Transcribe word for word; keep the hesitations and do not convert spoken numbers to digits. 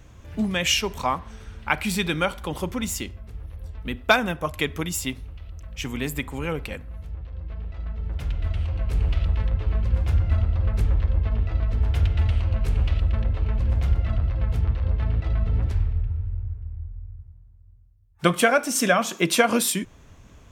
Umesh Chopra, accusé de meurtre contre policier. Mais pas n'importe quel policier. Je vous laisse découvrir lequel. Donc tu as raté Silange et tu as reçu